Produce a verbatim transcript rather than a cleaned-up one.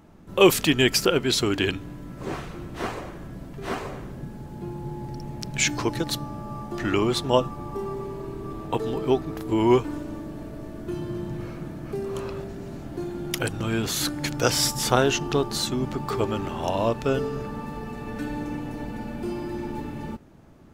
auf die nächste Episode hin. Ich gucke jetzt bloß mal, ob wir irgendwo ein neues Questzeichen dazu bekommen haben.